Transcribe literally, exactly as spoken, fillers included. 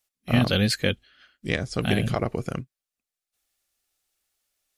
Yeah, um, that is good. Yeah, so I'm getting and, caught up with him.